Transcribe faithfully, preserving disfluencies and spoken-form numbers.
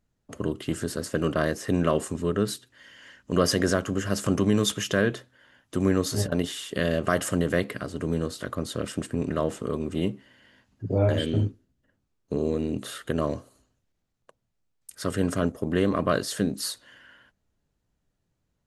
produktiv ist, als wenn du da jetzt hinlaufen würdest. Und du hast ja gesagt, du bist- hast von Dominos bestellt. Dominos ist Ja, ja nicht äh, weit von dir weg. Also Dominos, da kannst du ja fünf Minuten laufen irgendwie. ja, Ähm, stimmt. und genau, ist auf jeden Fall ein Problem, aber ich finde es